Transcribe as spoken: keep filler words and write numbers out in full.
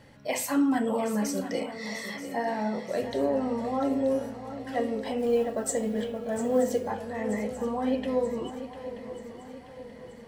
এছাম মানুহৰ মাজতে এইটো মই মোৰ ফেমিলিৰ লগত চেলিব্ৰেট কৰিব পাৰোঁ মোৰ আজি পাৰ্টনাৰ নাই মই সেইটো